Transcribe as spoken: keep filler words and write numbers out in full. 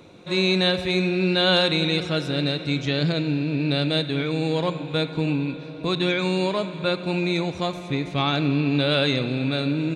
الذين في النار لخزنة جهنم ادعوا ربكم ادعوا ربكم يخفف عنا يوما